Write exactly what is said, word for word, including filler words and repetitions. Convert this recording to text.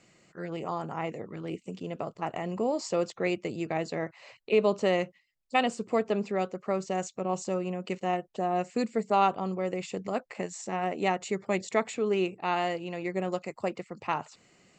early on either, really thinking about that end goal. So it's great that you guys are able to kind of support them throughout the process, but also, you know, give that uh, food for thought on where they should look. Because, uh, yeah, to your point, structurally, uh, you know, you're going to look at quite different paths.